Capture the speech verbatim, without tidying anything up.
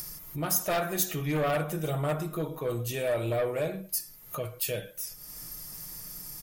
Más tarde estudió arte dramático con Jean Laurent Cochet.